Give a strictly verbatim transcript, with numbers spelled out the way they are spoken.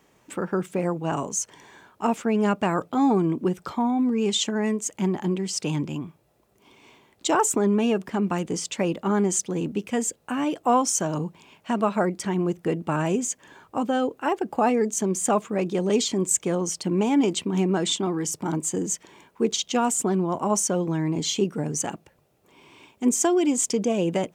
for her farewells, offering up our own with calm reassurance and understanding. Jocelyn may have come by this trait honestly because I also have a hard time with goodbyes, although I've acquired some self-regulation skills to manage my emotional responses, which Jocelyn will also learn as she grows up. And so it is today that